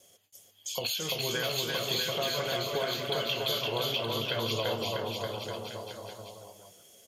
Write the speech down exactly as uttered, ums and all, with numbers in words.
Els seus models participaven en quasi tots els Jocs Europeus de l'Europa.